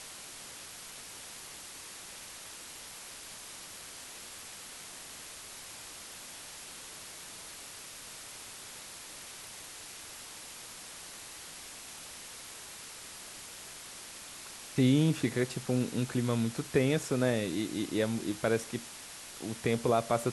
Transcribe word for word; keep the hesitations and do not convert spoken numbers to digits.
Sim, fica tipo um, um clima muito tenso, né? E, e, e é- e parece que o tempo lá passa